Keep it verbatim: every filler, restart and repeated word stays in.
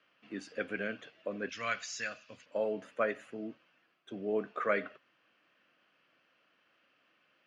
is evident on the drive south of Old Faithful toward Craigburn.